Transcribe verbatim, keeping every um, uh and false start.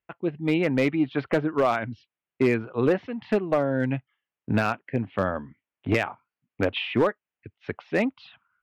with me, and maybe it's just because it rhymes, is listen to learn, not confirm. Yeah, that's short, it's succinct,